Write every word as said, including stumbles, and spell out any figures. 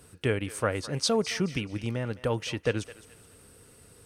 dirty phrase, and so it should be with the amount of dog shit that is